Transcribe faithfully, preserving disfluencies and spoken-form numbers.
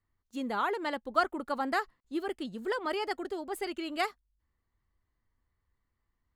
இந்த ஆளு மேல புகார் குடுக்க வந்தா இவருக்கு இவ்ளோ மரியாதை குடுத்து உபசரிக்கிறீங்க?